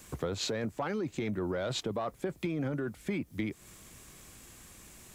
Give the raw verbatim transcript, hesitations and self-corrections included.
surface and finally came to rest about fifteen hundred feet be